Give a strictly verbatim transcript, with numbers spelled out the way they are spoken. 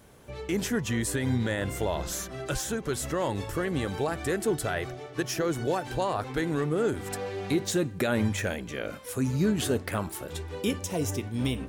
Introducing ManFloss, a super strong premium black dental tape that shows white plaque being removed. It's a game changer for user comfort. It tasted mint